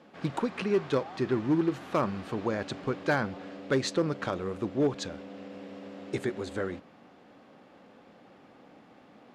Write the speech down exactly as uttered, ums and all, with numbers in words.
He quickly adopted a rule of thumb for where to put down based on the colour of the water. If it was very